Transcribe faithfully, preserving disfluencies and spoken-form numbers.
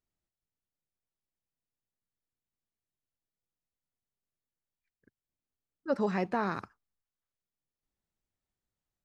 个头还大，